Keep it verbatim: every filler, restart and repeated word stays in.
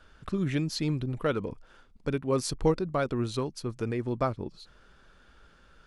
Conclusion seemed incredible, but it was supported by the results of the naval battles.